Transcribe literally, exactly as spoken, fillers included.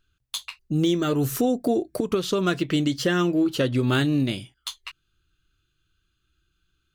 Ni marufuku kutosoma kipindi changu cha Jumanne.